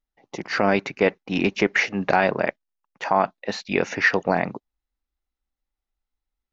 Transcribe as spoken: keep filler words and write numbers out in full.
to try to get the Egyptian dialect taught as the official language.